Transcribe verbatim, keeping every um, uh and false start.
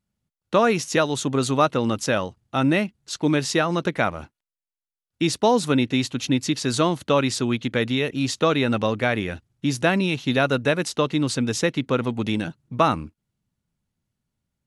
То е изцяло с образователна цел, а не с комерциална такава. Използваните източници в сезон втори са Уикипедия и История на България, издание хиляда деветстотин осемдесет и първа година, БАН.